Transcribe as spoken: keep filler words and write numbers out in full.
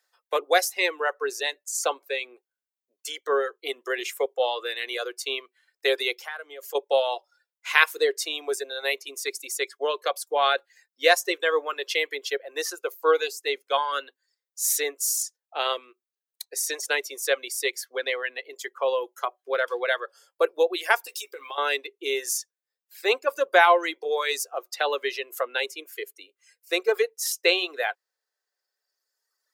but West Ham represents something deeper in British football than any other team. They're the Academy of Football. Half of their team was in the nineteen sixty-six World Cup squad. Yes, they've never won the championship, and this is the furthest they've gone since um, since nineteen seventy-six when they were in the Intercolo Cup, whatever, whatever. But what we have to keep in mind is think of the Bowery Boys of television from nineteen fifty. Think of it staying that.